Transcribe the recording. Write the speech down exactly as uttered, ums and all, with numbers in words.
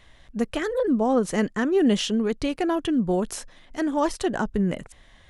The cannonballs and ammunition were taken out in boats and hoisted up in nets.